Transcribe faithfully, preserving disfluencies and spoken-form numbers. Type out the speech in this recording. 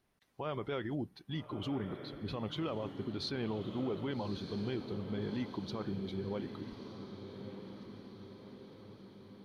Vajame peagi uut liikuvusuuringut, mis annaks ülevaate, kuidas seni loodud uued võimalused on mõjutanud meie liikumisharjumusi ja valikuid.